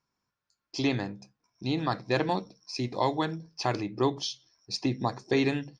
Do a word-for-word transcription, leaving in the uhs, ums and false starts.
Clement, Neil McDermott, Sid Owen, Charlie Brooks, Steve McFadden